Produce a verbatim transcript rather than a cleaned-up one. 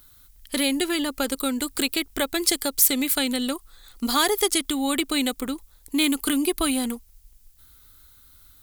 రెండువేల పదకొండు క్రికెట్ ప్రపంచ కప్ సెమీఫైనల్లో భారత జట్టు ఓడిపోయినప్పుడు నేను కృంగిపోయాను.